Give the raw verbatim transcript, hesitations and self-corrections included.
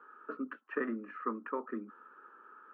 Doesn't change from talking.